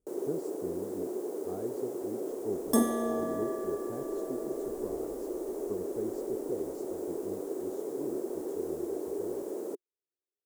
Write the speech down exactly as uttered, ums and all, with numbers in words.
Just then the eyes of each opened, and looked with half-stupid surprise from face to face of the anxious group that surrounded the bed.